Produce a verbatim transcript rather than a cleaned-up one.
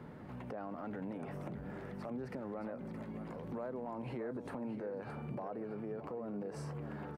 down underneath. So I'm just going to run it right along here between the body of the vehicle and this